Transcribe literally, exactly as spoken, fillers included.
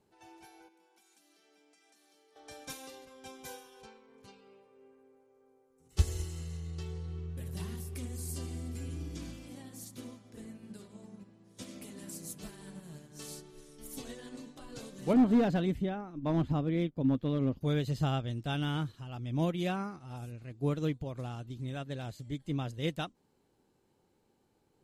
Buenos días, Alicia. Vamos a abrir, como todos los jueves, esa ventana a la memoria, al recuerdo y por la dignidad de las víctimas de ETA.